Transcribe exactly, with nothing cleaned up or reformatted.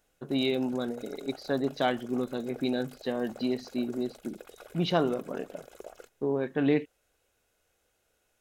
ইয়ে মানে এক্সট্রা যে চার্জ গুলো থাকে, ফিনান্স চার্জ, জিএসটি, জিএসটি, বিশাল ব্যাপার এটা। তো একটা লেট